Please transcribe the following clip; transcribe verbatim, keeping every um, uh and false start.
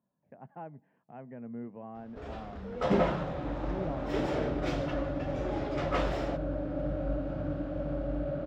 I'm I'm going to move on. Um,